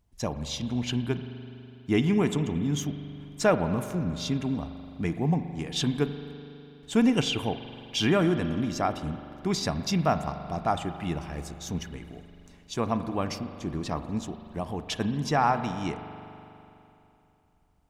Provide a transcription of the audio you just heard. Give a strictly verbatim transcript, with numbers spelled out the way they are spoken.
在我们心中生根。也因为种种因素，在我们父母心中啊，美国梦也生根。所以那个时候，只要有点能力家庭，都想尽办法把大学毕业的孩子送去美国，希望他们读完书就留下工作，然后成家立业。